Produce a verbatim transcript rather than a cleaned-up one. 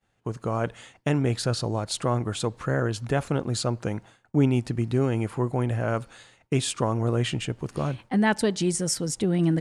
with God and makes us a lot stronger. So prayer is definitely something we need to be doing if we're going to have a strong relationship with God. And that's what Jesus was doing in the